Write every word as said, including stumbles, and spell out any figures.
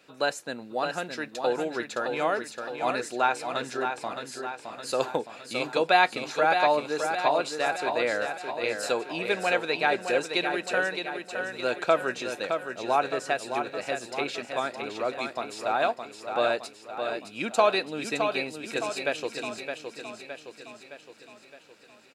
less than one hundred total return yards on his last one hundred punts. So you can go back and track all of this. The college stats are there. And so even whenever the guy does get a return, the coverage is there. A lot of this has to do with the hesitation punt and the rugby punt style. But Utah didn't lose any games because of special teams.